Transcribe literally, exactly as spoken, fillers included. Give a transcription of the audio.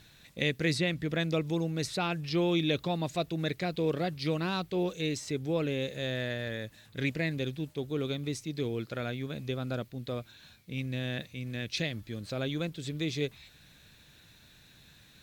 Eh, per esempio prendo al volo un messaggio, il Com ha fatto un mercato ragionato e se vuole eh, riprendere tutto quello che ha investito oltre, la Juve deve andare appunto in, in Champions. Alla Juventus invece